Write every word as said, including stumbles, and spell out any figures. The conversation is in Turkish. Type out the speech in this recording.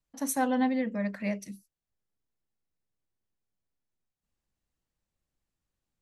tasarlanabilir böyle kreatif.